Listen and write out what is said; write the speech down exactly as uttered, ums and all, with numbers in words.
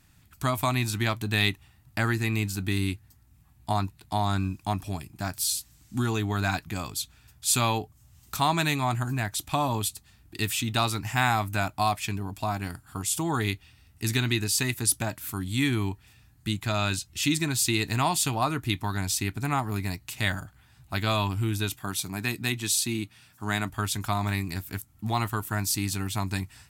Profile needs to be up to date. Everything needs to be on on on point. That's really where that goes. So commenting on her next post, if she doesn't have that option to reply to her story, is going to be the safest bet for you, because she's going to see it, and also other people are going to see it, but they're not really going to care. Like, oh, who's this person? Like, they, they just see a random person commenting. If, if one of her friends sees it or something,